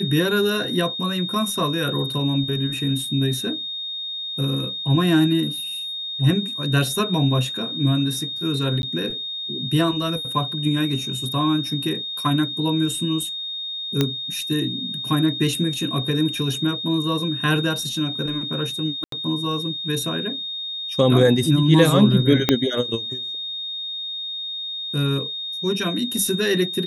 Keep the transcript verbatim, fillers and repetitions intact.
Bir arada yapmana imkan sağlıyor eğer ortalaman belli bir şeyin üstündeyse. Ee, ama yani hem dersler bambaşka, mühendislikte özellikle bir anda hani farklı bir dünyaya geçiyorsunuz. Tamamen çünkü kaynak bulamıyorsunuz. Ee, işte kaynak değişmek için akademik çalışma yapmanız lazım. Her ders için akademik araştırma yapmanız lazım vesaire. Şu an Yani mühendislik ile inanılmaz hangi zorluyor beni. bölümü bir arada okuyorsun? Ee, hocam ikisi de elektrik